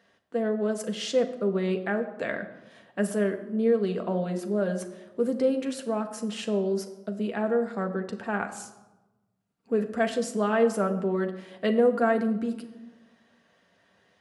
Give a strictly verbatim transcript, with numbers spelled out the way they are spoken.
There was a ship away out there, as there nearly always was, with the dangerous rocks and shoals of the outer harbor to pass, with precious lives on board and no guiding beacon.